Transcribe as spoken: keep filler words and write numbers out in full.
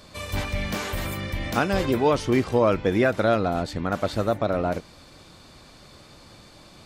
Ana llevó a su hijo al pediatra la semana pasada para la